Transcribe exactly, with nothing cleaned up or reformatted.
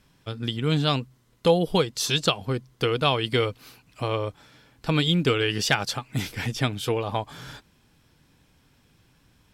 呃，理论上都会迟早会得到一个呃他们应得的一个下场，应该这样说了哈。